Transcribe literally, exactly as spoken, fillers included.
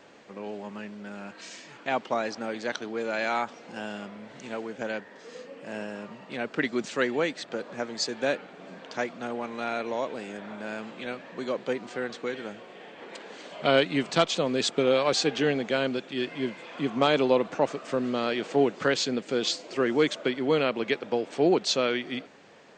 At all. I mean, uh, our players know exactly where they are. Um, you know, we've had a, um, you know, pretty good three weeks. But having said that, take no one uh, lightly. And, um, you know, we got beaten fair and square today. Uh, you've touched on this, but uh, I said during the game that you, you've you've made a lot of profit from uh, your forward press in the first three weeks, but you weren't able to get the ball forward. So you,